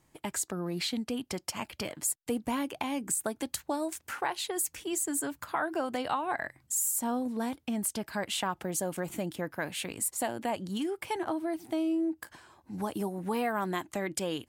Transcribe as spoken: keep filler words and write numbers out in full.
Expiration date detectives. They bag eggs like the twelve precious pieces of cargo they are. So let Instacart shoppers overthink your groceries so that you can overthink what you'll wear on that third date.